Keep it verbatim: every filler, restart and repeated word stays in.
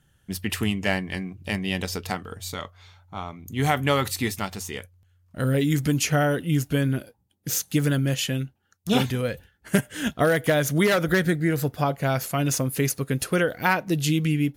It's between then and, and the end of September. So um, you have no excuse not to see it. All right. You've been char- You've been given a mission. Go yeah. do it. All right, guys. We are the Great Big Beautiful Podcast. Find us on Facebook and Twitter at the G B B